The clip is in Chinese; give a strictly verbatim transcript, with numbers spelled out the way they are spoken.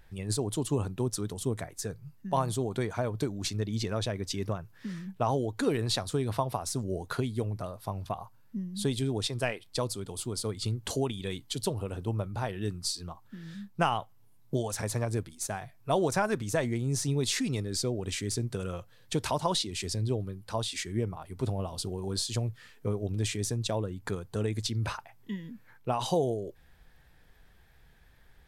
年的时候，我做出了很多紫微斗数的改正，包含说我对还有对五行的理解到下一个阶段。嗯，然后我个人想出一个方法是我可以用的方法。嗯，所以就是我现在教紫微斗数的时候，已经脱离了，就综合了很多门派的认知嘛。嗯，那我才参加这个比赛。然后我参加这个比赛的原因是因为去年的时候，我的学生得了，就陶陶喜的学生，就是我们陶喜学院嘛，有不同的老师，我我的师兄，呃，我们的学生教了一个得了一个金牌。嗯，然后